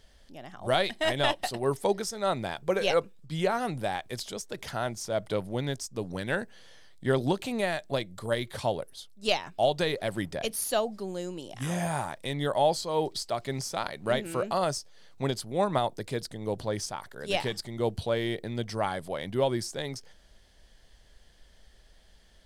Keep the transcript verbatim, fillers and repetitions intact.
going to help. Right. I know. So we're focusing on that. But yeah. uh, beyond that, it's just the concept of when it's the winter, you're looking at like gray colors. Yeah. All day, every day. It's so gloomy out. Yeah. And you're also stuck inside, right? Mm-hmm. For us, when it's warm out, the kids can go play soccer. Yeah. The kids can go play in the driveway and do all these things.